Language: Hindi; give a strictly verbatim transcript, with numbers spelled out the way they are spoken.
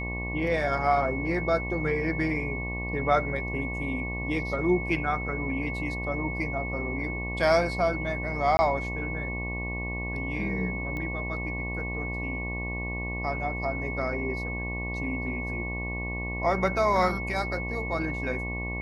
ये हाँ, ये बात तो मेरे भी दिमाग में थी कि ये करूँ कि ना करूँ, ये चीज करूँ कि ना करूँ। ये चार साल मैं रहा हॉस्टल में, तो ये हम्म। मम्मी पापा की दिक्कत तो थी, खाना खाने का ये सब। जी जी जी। और बताओ, और हाँ, क्या करते हो कॉलेज लाइफ में?